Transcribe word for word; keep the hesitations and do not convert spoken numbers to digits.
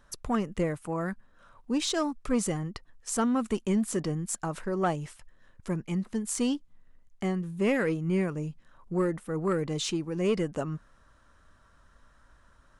point, therefore, we shall present some of the incidents of her life, from infancy, and very nearly word for word as she related them.